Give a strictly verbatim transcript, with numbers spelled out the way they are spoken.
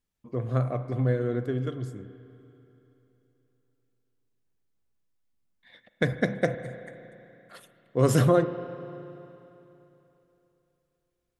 Atlama, atlamayı öğretebilir misin? O zaman